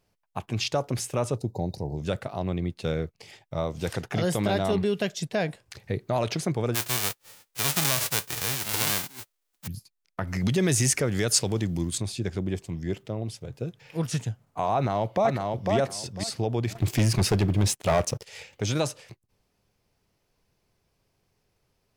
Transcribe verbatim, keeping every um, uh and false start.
A ten štát tam stráca tú kontrolu vďaka anonymite, vďaka kryptomenám. Ale strátil by ju tak či tak. Hej, no ale čo chcem povedať je to, že ak budeme získať viac slobody v budúcnosti, tak to bude v tom virtuálnom svete. Určite. A naopak, naopak viac naopak. slobody v tom fyzickom svete budeme strácať. Takže teraz